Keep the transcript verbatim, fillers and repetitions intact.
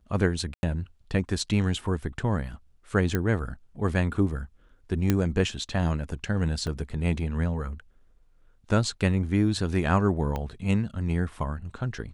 Others, again, take the steamers for Victoria, Fraser River, or Vancouver, the new ambitious town at the terminus of the Canadian Railroad, thus getting views of the outer world in a near foreign country.